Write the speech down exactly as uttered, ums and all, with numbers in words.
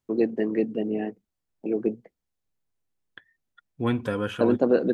حلو جدا جدا يعني. حلو جدا. وانت يا باشا طب قول. انت ب...